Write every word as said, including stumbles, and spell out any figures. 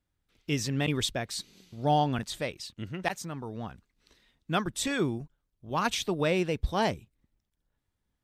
is in many respects wrong on its face. Mm-hmm. That's number one. Number two, watch the way they play.